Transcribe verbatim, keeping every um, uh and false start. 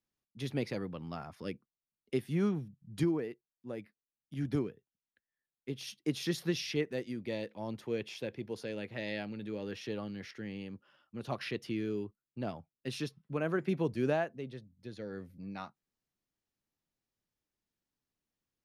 just makes everyone laugh. Like, if you do it, like, you do it. It's it's just the shit that you get on Twitch that people say, like, hey, I'm going to do all this shit on your stream. I'm going to talk shit to you. No, it's just whenever people do that, they just deserve not